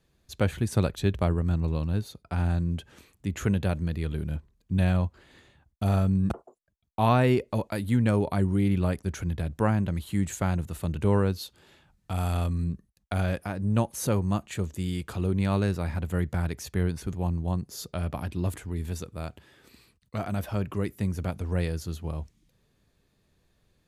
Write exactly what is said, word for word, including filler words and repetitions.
specially selected by Ramon Alones, and the Trinidad Media Luna. Now, um, I, oh, you know, I really like the Trinidad brand. I'm a huge fan of the Fundadoras. Um, uh, not so much of the Coloniales. I had a very bad experience with one once, uh, but I'd love to revisit that. Uh, and I've heard great things about the Reyes as well.